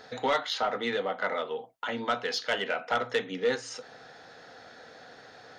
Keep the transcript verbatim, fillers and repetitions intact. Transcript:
Lekuak sarbide bakarra du, hainbat eskailera tarte bidez